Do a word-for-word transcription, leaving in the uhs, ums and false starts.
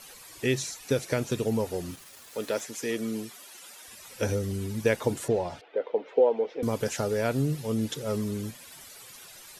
ist das Ganze drumherum. Und das ist eben ähm, der Komfort. Der Komfort muss immer besser werden und ähm,